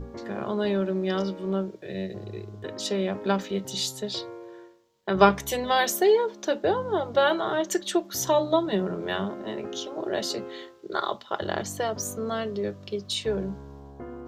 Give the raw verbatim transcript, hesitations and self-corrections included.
Ona yorum yaz, buna e, şey yap, laf yetiştir. Yani vaktin varsa yap tabii, ama ben artık çok sallamıyorum ya. Yani kim uğraşacak? Ne yaparlarsa yapsınlar diyor, geçiyorum.